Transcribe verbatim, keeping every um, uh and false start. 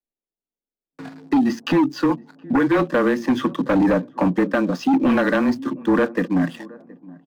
El scherzo vuelve otra vez en su totalidad, completando así una gran estructura ternaria.